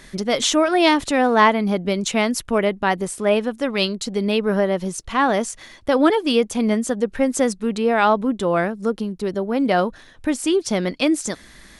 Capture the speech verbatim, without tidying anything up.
that shortly after Aladdin had been transported by the slave of the ring to the neighborhood of his palace, that one of the attendants of the Princess Buddir al-Buddoor, looking through the window, perceived him and instantly